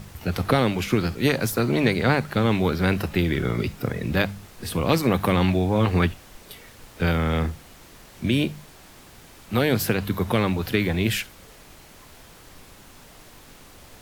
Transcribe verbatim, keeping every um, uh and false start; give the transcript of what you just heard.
Tehát a Kalambó sorozat, ugye ezt az mindenki, hát Kalambó, ez ment a tévében, mit tudom én, de szóval az van a Kalambóval, hogy uh, mi nagyon szerettük a Kalambót régen is,